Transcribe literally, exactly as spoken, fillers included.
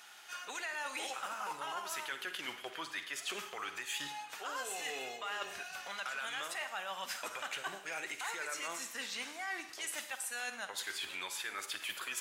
Ouh là là, oui. Oh, ah non, non, c'est quelqu'un qui nous propose des questions pour le défi. Oh, ah, bah, on n'a plus rien main. à faire alors. Ah bah clairement, regarde, écrit ah, à la main. C'est génial, qui est cette personne? Je pense que c'est une ancienne institutrice